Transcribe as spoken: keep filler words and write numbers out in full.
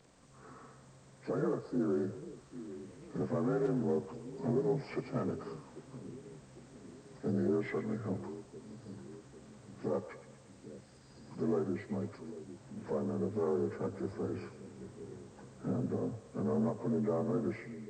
So I got a theory that if I made him look a little satanic, and the air certainly help, that the ladies might find that a very attractive face. And, uh, and I'm not putting down ladies.